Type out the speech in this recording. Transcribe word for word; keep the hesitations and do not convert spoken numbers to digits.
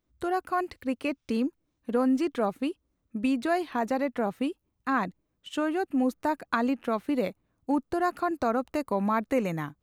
Uttarakhand cricket team Ranji trophy, Bijoy ᱦᱟᱡᱟᱨᱮ trophy ᱟᱨ ᱥᱚᱭᱭᱚᱫ ᱢᱩᱥᱛᱟᱠ ᱟᱞᱤ trophy ᱨᱮ ᱩᱛᱛᱚᱨᱟᱠᱷᱚᱱᱰ ᱛᱚᱨᱚᱯᱷ ᱛᱮᱠᱚ ᱢᱟᱲᱛᱮ ᱞᱮᱱᱟ ᱾